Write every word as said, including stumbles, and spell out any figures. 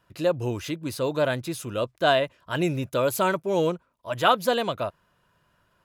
इतल्या भौशीक विसवघरांची सुलभताय आनी नितळसाण पळोवन अजाप जालें म्हाका.